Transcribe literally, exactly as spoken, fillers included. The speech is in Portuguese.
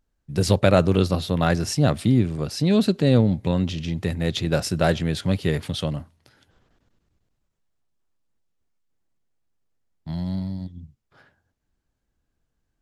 Das operadoras nacionais, assim, a Vivo, assim, ou você tem um plano de, de internet aí da cidade mesmo? Como é que é que funciona? Hum,